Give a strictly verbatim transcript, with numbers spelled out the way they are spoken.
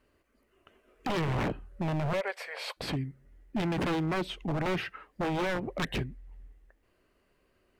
Ih, menhu ara tt-yesteqsin, imi tayemmat ulac wiyaḍ akken.